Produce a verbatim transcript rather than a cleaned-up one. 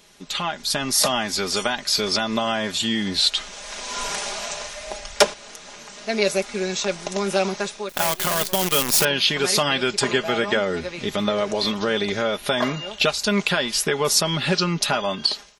Types and sizes of axes and knives used. Our correspondent says she decided to give it a go, even though it wasn't really her thing, just in case there was some hidden talent.